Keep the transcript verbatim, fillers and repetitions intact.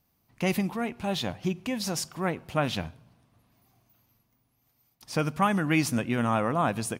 Gave him great pleasure. He gives us great pleasure. So the primary reason that you and I are alive is that